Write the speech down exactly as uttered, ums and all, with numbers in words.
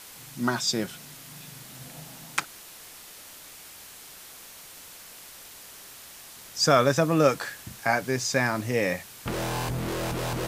massive. So let's have a look at this sound here.